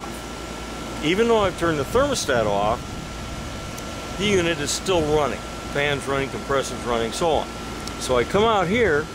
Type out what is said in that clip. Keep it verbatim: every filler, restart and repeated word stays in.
Even though I've turned the thermostat off, the unit is still running. Fans running, compressors running, so on. So I come out here